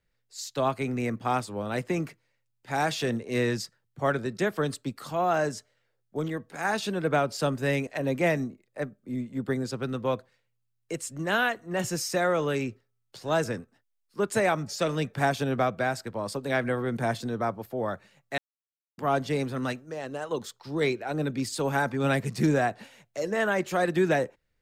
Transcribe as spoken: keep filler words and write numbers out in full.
stalking the impossible. And I think passion is part of the difference, because when you're passionate about something, and again, you, you bring this up in the book, it's not necessarily pleasant. Let's say I'm suddenly passionate about basketball, something I've never been passionate about before. And LeBron James, I'm like, man, that looks great. I'm going to be so happy when I could do that. And then I try to do that.